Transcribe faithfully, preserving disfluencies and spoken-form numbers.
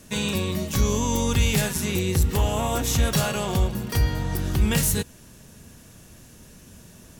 اینجوری عزیز باشه برام مثل